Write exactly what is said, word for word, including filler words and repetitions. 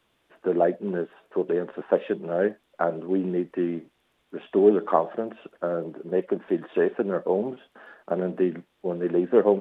the lighting is totally insufficient now, and we need to restore their confidence and make them feel safe in their homes, and indeed when they leave their homes.